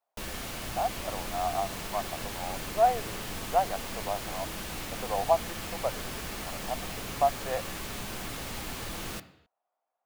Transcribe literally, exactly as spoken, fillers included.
なんだろうな、あのまあ、そのいわゆるザ・焼きそば、その例えばお祭りとかで出てくるものちゃんと鉄板で